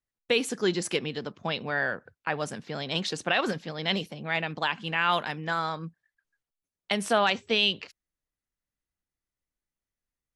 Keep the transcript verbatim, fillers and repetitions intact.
basically just get me to the point where I wasn't feeling anxious, but I wasn't feeling anything, right? I'm blacking out, I'm numb. And so I think